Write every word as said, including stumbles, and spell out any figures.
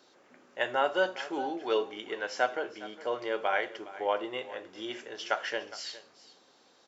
Another two will be in a separate vehicle nearby to coordinate and give instructions.